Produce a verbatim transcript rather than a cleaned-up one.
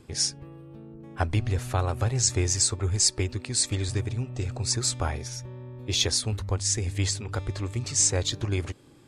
A Bíblia fala várias vezes sobre o respeito que os filhos deveriam ter com seus pais. Este assunto pode ser visto no capítulo vinte e sete do livro